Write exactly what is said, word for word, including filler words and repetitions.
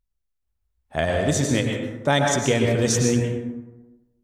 Hey, this is Nick. Thanks again for listening.